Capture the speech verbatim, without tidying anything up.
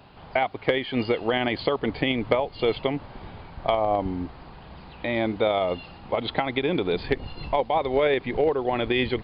applications that ran a serpentine belt system, um, and uh, I just kind of get into this. Oh, by the way, if you order one of these, you'll